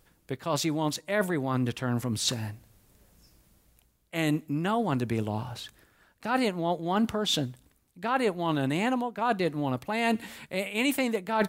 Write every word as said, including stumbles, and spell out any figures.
because he wants everyone to turn from sin and no one to be lost. God didn't want one person. God didn't want an animal. God didn't want a plant. Anything that God